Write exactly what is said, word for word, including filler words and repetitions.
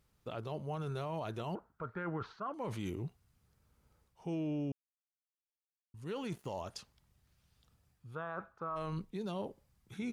I don't want to know. I don't. But there were some of you who really thought that, um, you know, he